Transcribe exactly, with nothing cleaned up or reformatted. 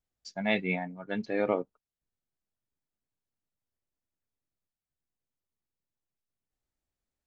السنة دي يعني، ولا أنت إيه رأيك؟